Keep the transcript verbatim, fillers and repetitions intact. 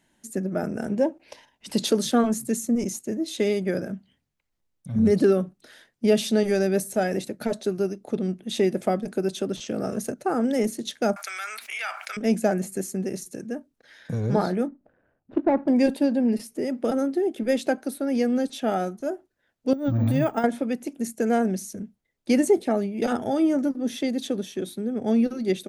istedi benden de. İşte çalışan listesini istedi şeye göre. Evet. Nedir o? Yaşına göre vesaire işte kaç yıldır kurum şeyde fabrikada çalışıyorlar mesela. Tamam neyse çıkarttım ben yaptım. Excel listesinde istedi. Evet. Malum. Çıkarttım götürdüm listeyi. Bana diyor ki beş dakika sonra yanına çağırdı. Bunu Hı. diyor alfabetik listeler misin? Gerizekalı ya on yıldır bu şeyde çalışıyorsun değil mi? on yılı geçti.